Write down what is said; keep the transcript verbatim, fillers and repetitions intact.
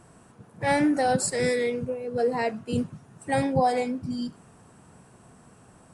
And thus an engraver had been flung violently.